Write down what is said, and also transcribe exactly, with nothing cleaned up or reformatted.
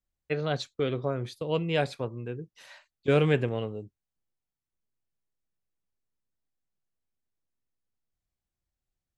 Elini açıp böyle koymuştu. Onu niye açmadın dedi. Görmedim onu dedi.